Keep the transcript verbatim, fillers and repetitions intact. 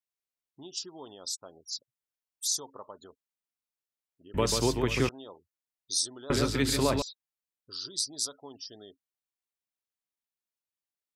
Ничего не останется. Все пропадет. Небосвод почернел. Земля затряслась. Жизни закончены.